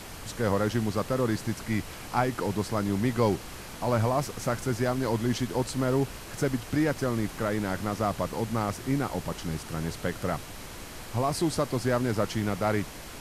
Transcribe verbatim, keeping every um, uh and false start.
ruského režimu za teroristický aj k odoslaniu migov. Ale Hlas sa chce zjavne odlíšiť od Smeru, chce byť priateľný v krajinách na západ od nás i na opačnej strane spektra. Hlasu sa to zjavne začína dariť.